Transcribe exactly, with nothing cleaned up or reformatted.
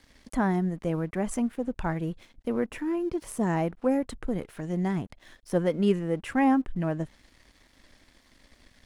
The time that they were dressing for the party, they were trying to decide where to put it for the night, so that neither the tramp nor the